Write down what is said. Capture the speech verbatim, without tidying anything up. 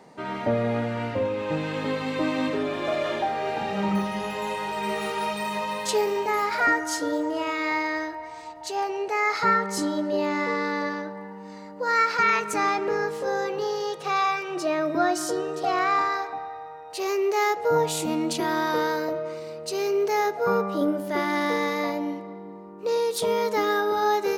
真的好奇妙，真的好奇妙，我还在幕府里看见我心跳，真的不寻常，真的不平凡，你知道我的